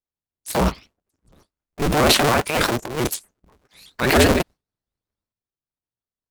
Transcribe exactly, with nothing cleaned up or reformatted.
صح. يبقى ماشي معاك ايه خمسمية.